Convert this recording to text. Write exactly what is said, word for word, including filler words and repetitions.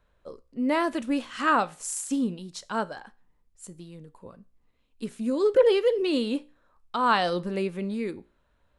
Now that we have seen each other, said the unicorn, if you'll believe in me, I'll believe in you.